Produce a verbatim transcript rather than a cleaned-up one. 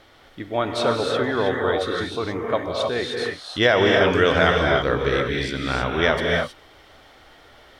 You've won several two-year-old races, including a couple of stakes. Yeah, we've been real happy with our babies, and uh, we have